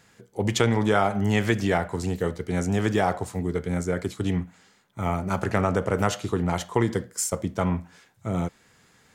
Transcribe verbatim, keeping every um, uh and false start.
Obyčajní ľudia nevedia, ako vznikajú tie peniaze, nevedia, ako fungujú tie peniaze. Ja keď chodím napríklad na prednášky, chodím na školy, tak sa pýtam